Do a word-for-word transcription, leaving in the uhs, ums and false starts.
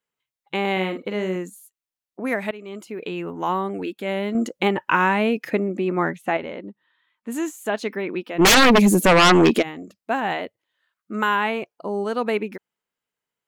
And it is, we are heading into a long weekend, and I couldn't be more excited. This is such a great weekend, not only because it's a long weekend, but my little baby girl